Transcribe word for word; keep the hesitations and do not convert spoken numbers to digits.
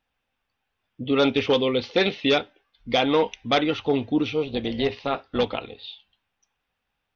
Durante su adolescencia ganó varios concursos de belleza locales.